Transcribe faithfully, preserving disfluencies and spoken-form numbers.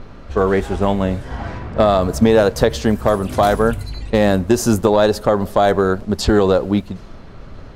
for our racers only. Um, it's made out of Textreme carbon fiber, and this is the lightest carbon fiber material that we could